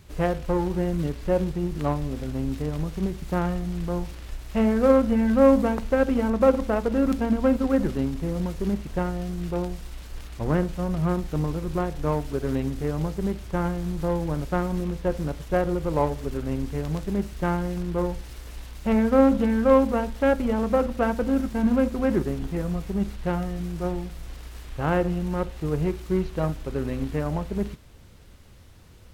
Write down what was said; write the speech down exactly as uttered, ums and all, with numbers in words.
tadpole and it's seven feet long with a ling-tail monkey Mickey Time-Bo. Harold, Harold, black babby, yellow bugger, flap-a-doodle, penny-winkle with a ring-tail monkey Mickey Time-Bo. I went on a hunt from a little black dog with a ring-tail monkey Mickey Time-Bo. When I found him setting up a saddle of a log with a ring-tail monkey Mickey Time-Bo. Harold, Harold, black babby, yellow bugger, flap-a-doodle, penny-winkle with a ring-tail monkey Mickey Time-Bo. Tied him up to a hickory stump with a ring-tail monkey Mickey